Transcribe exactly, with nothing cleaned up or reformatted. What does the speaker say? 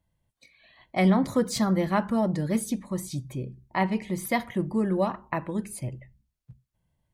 Elle entretient des rapports de réciprocité avec le Cercle gaulois à Bruxelles.